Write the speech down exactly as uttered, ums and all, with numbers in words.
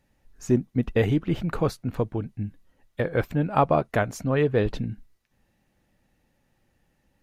sind mit erheblichen Kosten verbunden, eröffnen aber ganz neue Welten.